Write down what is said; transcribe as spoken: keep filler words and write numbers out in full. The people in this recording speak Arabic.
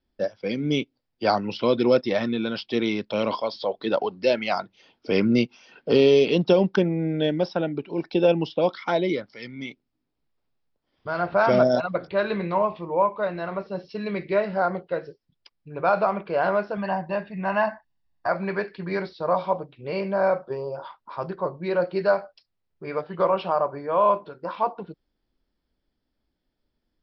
فاهمني؟ يعني مستوى دلوقتي يعني اللي انا اشتري طياره خاصه وكده قدام يعني. فاهمني؟ إيه انت يمكن مثلا بتقول كده لمستواك حاليا. فاهمني؟ ما انا ف فاهمك، انا بتكلم ان هو في الواقع ان انا مثلا السلم الجاي هعمل كذا، اللي بعده اعمل كذا. يعني مثلا من اهدافي ان انا ابني بيت كبير الصراحه، بجنينه، بحديقه كبيره كده، ويبقى في جراج عربيات. دي حط في